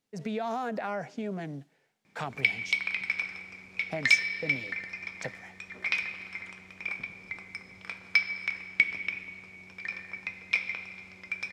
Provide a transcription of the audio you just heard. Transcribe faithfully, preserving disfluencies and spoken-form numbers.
is beyond our human comprehension. Hence the need to pray.